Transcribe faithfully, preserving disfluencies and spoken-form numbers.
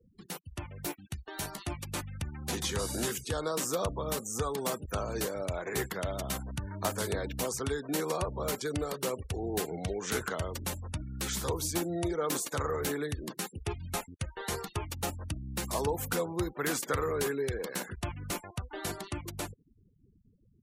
Течет нефтя на запад золотая река, отонять последний лапоть надо у мужика, что всем миром строили, а ловко вы пристроили.